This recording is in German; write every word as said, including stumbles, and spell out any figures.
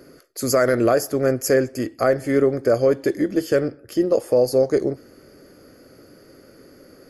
Zu seinen Leistungen zählt die Einführung der heute üblichen Kindervorsorge und